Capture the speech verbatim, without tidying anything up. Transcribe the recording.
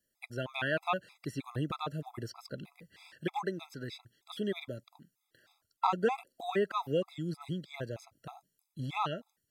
Exam आया था, किसी को नहीं पता था, वो डिस्कस कर लेंगे। रिपोर्टिंग कंसिडरेशन, सुनिए बात, अगर ओए का वर्क यूज नहीं किया जा सकता या